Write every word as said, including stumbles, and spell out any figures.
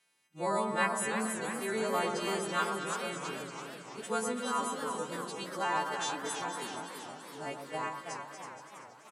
Moral maxims and material ideas notwithstanding, it was impossible for him to be glad that she was happy like that.